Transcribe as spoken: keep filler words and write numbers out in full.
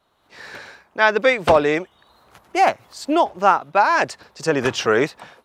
Now the boot volume, yeah, it's not that bad to tell you the truth.